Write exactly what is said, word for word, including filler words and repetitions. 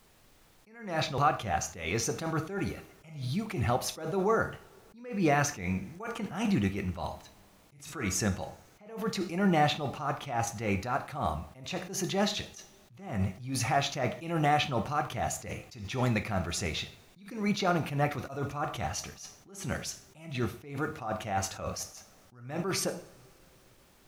International Podcast Day is September thirtieth, and you can help spread the word. You may be asking, what can I do to get involved? It's pretty simple. Head over to international podcast day dot com and check the suggestions. Then use hashtag International Podcast Day to join the conversation. You can reach out and connect with other podcasters, listeners, and your favorite podcast hosts. Remember, se-